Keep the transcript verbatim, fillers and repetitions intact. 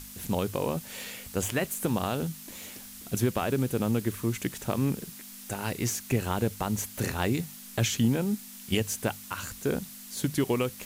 F. Neubauer. Das letzte Mal, als wir beide miteinander gefrühstückt haben, da ist gerade Band drei erschienen. Jetzt der achte Südtiroler